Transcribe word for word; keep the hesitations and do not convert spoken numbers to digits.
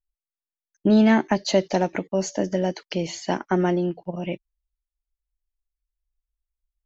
Nina accetta la proposta della duchessa a malincuore.